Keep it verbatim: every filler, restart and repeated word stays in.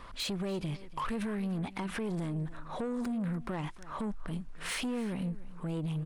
She waited, quivering in every limb, holding her breath, hoping, fearing, waiting.